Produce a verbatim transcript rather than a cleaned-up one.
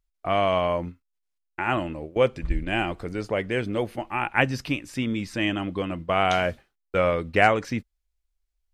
Um, I don't know what to do now because it's like there's no fun. I, I just can't see me saying I'm going to buy the Galaxy